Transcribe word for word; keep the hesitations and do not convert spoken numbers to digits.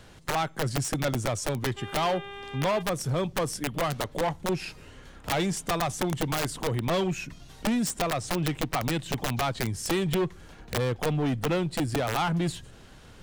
placas de sinalização vertical, novas rampas e guarda-corpos, a instalação de mais corrimãos, instalação de equipamentos de combate a incêndio, eh, como hidrantes e alarmes,